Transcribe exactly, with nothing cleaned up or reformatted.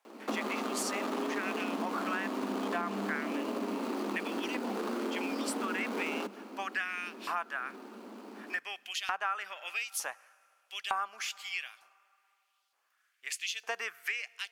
že když tu syn požádal o chléb, dám kámen, nebo rybu, že mu místo ryby podá hada, nebo požádá-li ho o vejce, podá mu štíra. Jestliže tedy vy a